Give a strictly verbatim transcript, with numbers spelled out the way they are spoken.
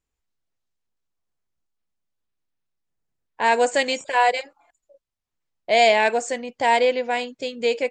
A água sanitária, é, a água sanitária ele vai entender que